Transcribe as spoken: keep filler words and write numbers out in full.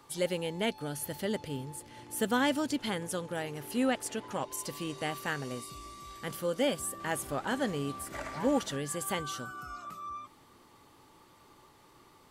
Living in Negros, the Philippines, survival depends on growing a few extra crops to feed their families. And for this, as for other needs, water is essential.